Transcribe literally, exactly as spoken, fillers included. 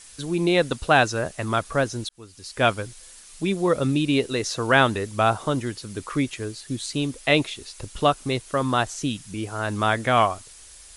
As we neared the plaza and my presence was discovered, we were immediately surrounded by hundreds of the creatures who seemed anxious to pluck me from my seat behind my guard.